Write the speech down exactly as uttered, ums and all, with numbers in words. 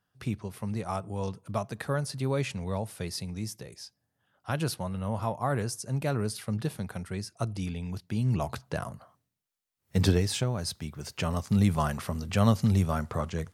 people from the art world about the current situation we're all facing these days. I just want to know how artists and gallerists from different countries are dealing with being locked down. In today's show, I speak with Jonathan Levine from the Jonathan Levine Project